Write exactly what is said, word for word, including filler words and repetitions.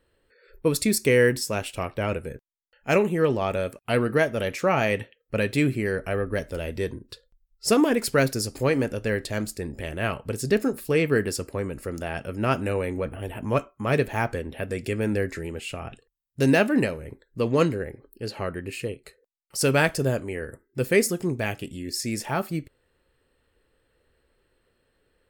but was too scared slash talked out of it. I don't hear a lot of, I regret that I tried, but I do hear, I regret that I didn't. Some might express disappointment that their attempts didn't pan out, but it's a different flavor of disappointment from that of not knowing what might, ha- what might have happened had they given their dream a shot. The never knowing, the wondering, is harder to shake. So back to that mirror. The face looking back at you sees how few